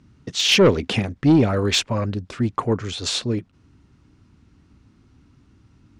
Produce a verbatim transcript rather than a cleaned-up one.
"It surely can't be," I responded, three-quarters asleep.